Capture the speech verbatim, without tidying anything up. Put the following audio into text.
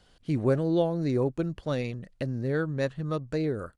He went along the open plain, and there met him a bear.